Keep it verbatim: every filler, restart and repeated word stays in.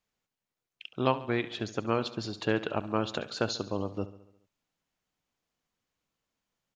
Long Beach is the most visited and most accessible of the